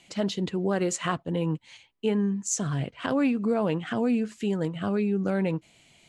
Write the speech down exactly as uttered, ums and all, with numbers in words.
attention to what is happening inside. How are you growing? How are you feeling? How are you learning?